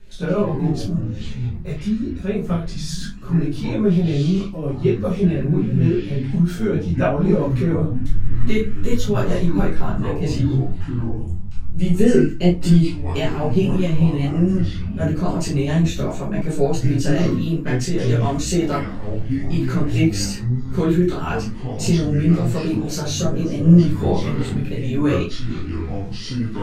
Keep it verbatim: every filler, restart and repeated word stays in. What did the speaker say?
større organismer, at de rent faktisk kommunikerer med hinanden og hjælper hinanden med at udføre de daglige opgaver? Det, det tror jeg i høj grad, man kan sige. Vi ved, at de er afhængige af hinanden, når det kommer til næringsstoffer. Man kan forestille sig, at en bakterie omsætter et komplekst kulhydrat til nogle mindre forbindelser, som en anden mikroorganisme kan leve af.